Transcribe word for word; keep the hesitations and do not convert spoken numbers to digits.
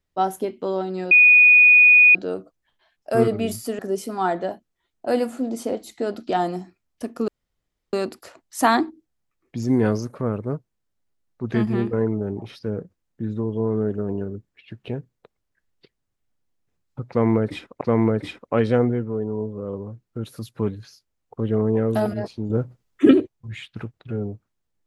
Basketbol oynuyorduk. Öyle bir Hmm. sürü arkadaşım vardı. Öyle full dışarı çıkıyorduk yani. Takılıyorduk. Sen? Bizim yazlık vardı. Bu Hı dediğin hı. aynen işte biz de o zaman öyle oynuyorduk küçükken. Saklambaç, saklambaç, ajan diye bir oyunumuz vardı. Hırsız polis. Kocaman yazlığın Evet. içinde uyuşturup duruyordu.